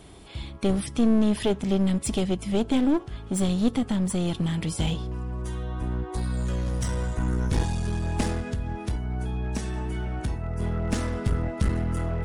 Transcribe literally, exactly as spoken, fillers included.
dia hofitian'ny Fredilena amintsika vetivety aloha izay hita tamin'izay herinandro izay.